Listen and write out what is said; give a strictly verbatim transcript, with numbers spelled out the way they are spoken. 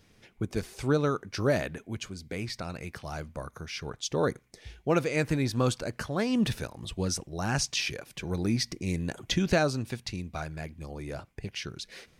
with the thriller Dread, which was based on a Clive Barker short story. One of Anthony's most acclaimed films was Last Shift, released in two thousand fifteen by Magnolia Pictures.